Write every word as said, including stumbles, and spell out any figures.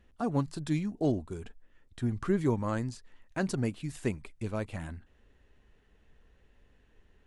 I want to do you all good, to improve your minds, and to make you think if I can.